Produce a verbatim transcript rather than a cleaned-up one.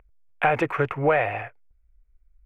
Adequate where?